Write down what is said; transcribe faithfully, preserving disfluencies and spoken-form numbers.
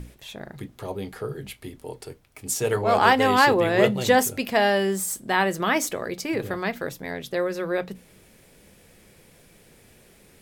Sure. We'd probably encourage people to consider well, whether I know they should I would, be willing just to... because that is my story, too, yeah. from my first marriage. There was a rep-